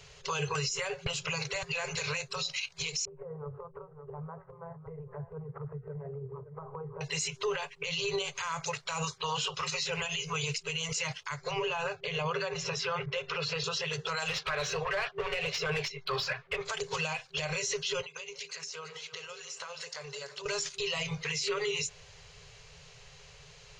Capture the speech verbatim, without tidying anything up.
El Poder Judicial nos plantea grandes retos y exige de nosotros la máxima dedicación y profesionalismo. Bajo esta tesitura, el I N E ha aportado todo su profesionalismo y experiencia acumulada en la organización de procesos electorales para asegurar una elección exitosa. En particular, la recepción y verificación de los listados de candidaturas y la impresión y